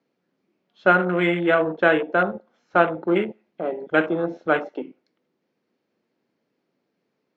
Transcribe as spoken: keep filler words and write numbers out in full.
Shan-Rui-Yao-Cai-Tang, Shan Kui, and Glutinous Rice Cake.